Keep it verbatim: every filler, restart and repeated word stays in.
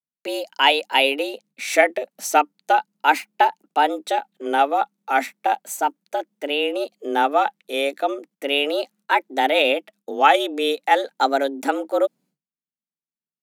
P I I D षट् सप्त अष्ट पञ्च नव अष्ट सप्त त्रीणि नव एकं त्रीणि at the rate Y B L अवरुद्धं कुरु।